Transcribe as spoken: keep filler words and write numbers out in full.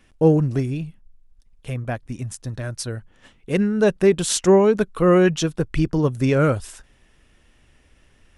"Only," came back the instant answer, "in that they destroy the courage of the people of the earth."